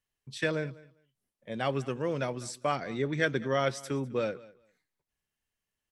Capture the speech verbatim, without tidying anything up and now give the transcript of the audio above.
chilling, and that was the room, that was the spot. And yeah, we had the garage too, but